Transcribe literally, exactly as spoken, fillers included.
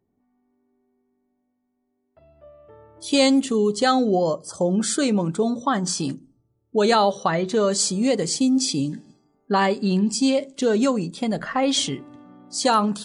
天主将我从睡梦中唤醒，我要怀着喜悦的心情来迎接这又一天的开始，向